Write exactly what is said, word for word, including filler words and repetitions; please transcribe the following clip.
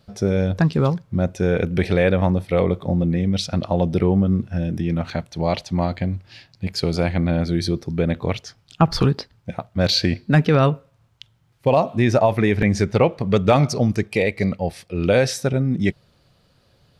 Uh, Dankjewel. Met uh, het begeleiden van de vrouwelijke ondernemers en alle dromen uh, die je nog hebt waar te maken. Ik zou zeggen, uh, sowieso tot binnenkort. Absoluut. Ja, merci. Dankjewel. Voilà, deze aflevering zit erop. Bedankt om te kijken of luisteren. Je